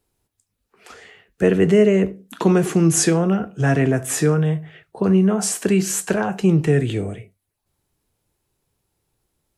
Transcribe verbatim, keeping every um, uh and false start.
per vedere come funziona la relazione con i nostri strati interiori.